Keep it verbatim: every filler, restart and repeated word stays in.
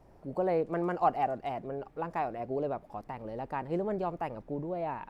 กูก็เลยมันมันออดแอดออดแอดมันร่างกายออดแอดกูเลยแบบขอแต่งเลยละกันเฮ้ยแล้วมันยอมแต่งกับกูด้วยอ่ะ